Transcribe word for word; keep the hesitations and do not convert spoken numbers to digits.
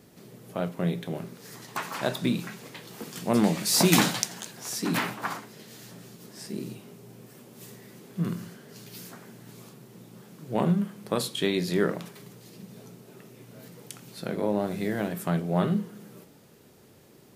five point eight to one. That's B. One more. C. C. C. Hmm. one plus J zero. So I go along here and I find one.